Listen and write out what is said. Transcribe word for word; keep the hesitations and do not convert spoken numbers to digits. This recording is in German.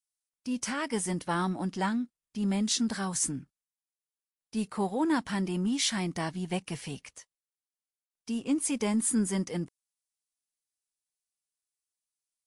Die Tage sind warm und lang, die Menschen draußen. Die Corona-Pandemie scheint da wie weggefegt. Die Inzidenzen sind in